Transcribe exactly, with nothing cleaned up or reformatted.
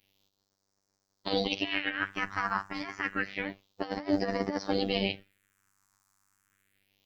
Il déclarait alors qu'après avoir payé sa caution, Pavel devait être libéré.